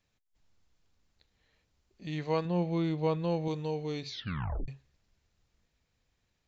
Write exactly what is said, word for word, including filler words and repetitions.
ивановы ивановы новые серии